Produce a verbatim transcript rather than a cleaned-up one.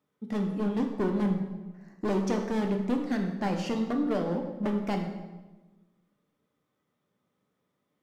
Thần yêu nước của mình. Lễ chào cờ được tiến hành tại sân bóng rổ bên cạnh